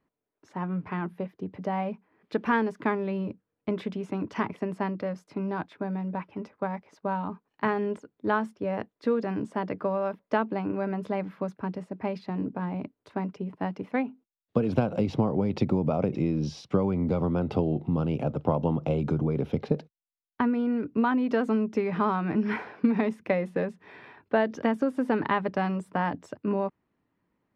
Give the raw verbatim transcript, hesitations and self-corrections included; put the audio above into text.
seven pounds fifty per day. Japan is currently introducing tax incentives to nudge women back into work as well. And last year, Jordan set a goal of doubling women's labour force participation by twenty thirty-three. But is that a smart way to go about it? Is throwing governmental money at the problem a good way to fix it? I mean, money doesn't do harm in most cases, but there's also some evidence that more